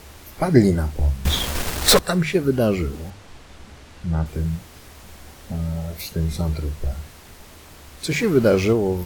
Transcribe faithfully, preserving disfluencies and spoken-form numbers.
wpadli na pomysł, co tam się wydarzyło na tym, w tym Saint-Tropez. Co się wydarzyło